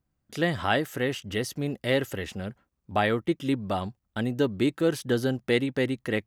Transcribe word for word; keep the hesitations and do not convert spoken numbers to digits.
इतलें हाय fresh jasmine air freshener, Biotique leap बाम आनी the bakers dozen peri peri crack